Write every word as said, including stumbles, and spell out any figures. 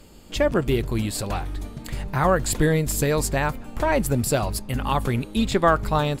whichever vehicle you select. Our experienced sales staff prides themselves in offering each of our clients